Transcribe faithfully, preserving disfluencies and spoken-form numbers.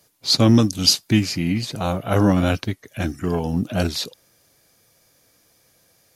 Some of the species are aromatic and grown as